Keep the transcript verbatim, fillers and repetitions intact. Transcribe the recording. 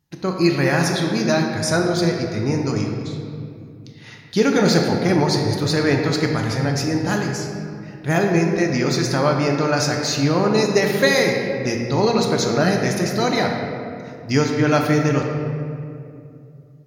y rehace su vida casándose y teniendo hijos. Quiero que nos enfoquemos en estos eventos que parecen accidentales. Realmente Dios estaba viendo las acciones de fe de todos los personajes de esta historia. Dios vio la fe de los